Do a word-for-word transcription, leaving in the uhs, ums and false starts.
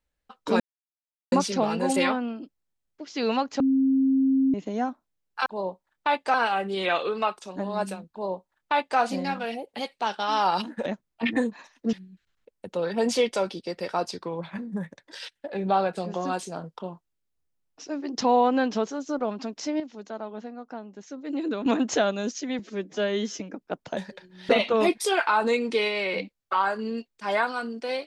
관심 많으세요? 전공은 혹시 음악 전공이세요? 아, 뭐 할까 아니에요. 음악 전공하지 아니, 않고 할까 네. 생각을 했, 했다가 네. 또 현실적이게 돼가지고 음악을 그 수, 전공하진 않고. 수빈, 저는 저 스스로 엄청 취미 부자라고 생각하는데 수빈이 너무 많지 않은 취미 부자이신 것 같아요. 네, 저도 할 줄 아는 게 네. 많, 다양한데